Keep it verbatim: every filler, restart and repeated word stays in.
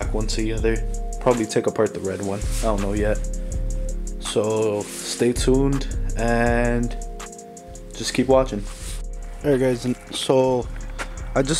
black one together. Probably take apart the red one. I don't know yet. So stay tuned and just keep watching. Alright guys, so I just